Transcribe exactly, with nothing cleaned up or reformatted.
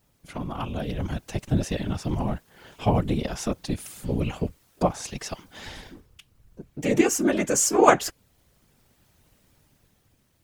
från alla i de här tecknade serierna som har, har det. Så att vi får väl hoppas liksom. Det är det som är lite svårt.